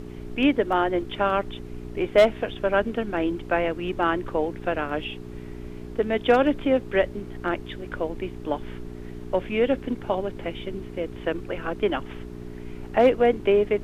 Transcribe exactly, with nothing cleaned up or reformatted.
be the man in charge, but his efforts were undermined by a wee man called Farage. The majority of Britain actually called his bluff. Of European politicians, they had simply had enough. Out went David